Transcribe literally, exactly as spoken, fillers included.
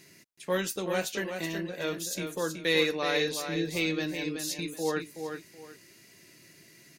Towards the western end of Seaford Bay lies New Haven and Seaford.